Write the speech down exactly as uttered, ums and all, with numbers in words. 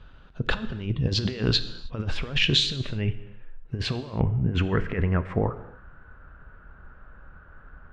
Accompanied, as it is, by the thrush's symphony, this alone is worth getting up for.